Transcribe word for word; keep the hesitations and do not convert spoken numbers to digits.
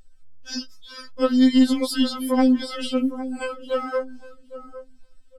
But he is also from musician.